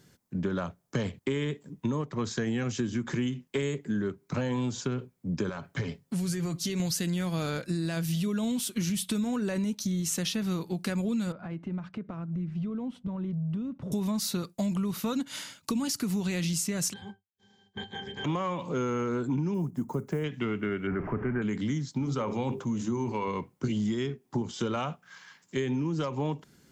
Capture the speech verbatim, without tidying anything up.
de la paix. Et notre Seigneur Jésus-Christ est le prince de la paix. Vous évoquiez, Monseigneur, euh, la violence. Justement, l'année qui s'achève au Cameroun a été marquée par des violences dans les deux provinces anglophones. Comment est-ce que vous réagissez à cela ? Évidemment, euh, nous, du côté de, de, de, de côté de l'Église, nous avons toujours euh, prié pour cela et nous avons